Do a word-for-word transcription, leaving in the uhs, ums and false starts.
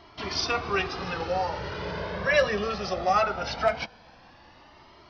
separates from their wall. Really loses a lot of the structure.